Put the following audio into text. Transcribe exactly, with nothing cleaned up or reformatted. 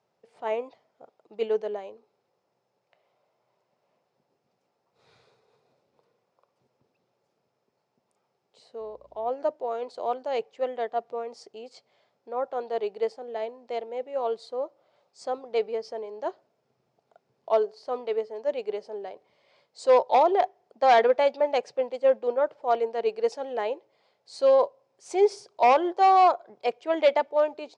find uh, below the line. So all the points, all the actual data points is not on the regression line. There may be also some deviation in the all some deviation in the regression line. So all uh, the advertisement expenditure do not fall in the regression line. So since all the actual data point is